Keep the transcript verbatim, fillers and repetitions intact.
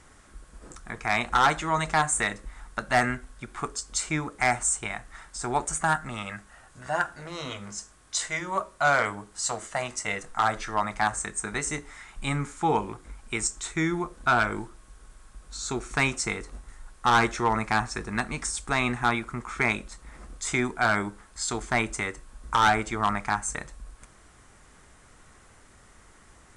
Okay, hyaluronic acid, but then you put two S here. So what does that mean? That means two O sulfated hyaluronic acid. So this is, in full, is two O sulfated hyaluronic acid. And let me explain how you can create two O sulfated hyaluronic acid.